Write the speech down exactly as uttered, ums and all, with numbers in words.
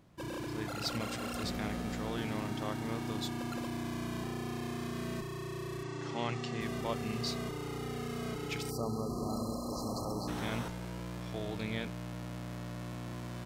played this much with this kind of controller, you know what I'm talking about, those concave buttons. Get your thumb right down it as low as you can, holding it.